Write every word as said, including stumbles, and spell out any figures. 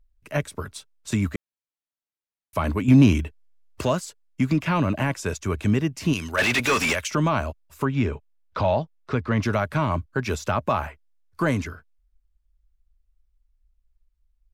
experts so you can find what you need. Plus, you can count on access to a committed team ready to go the extra mile for you. Call, click Grainger dot com, or just stop by. Grainger.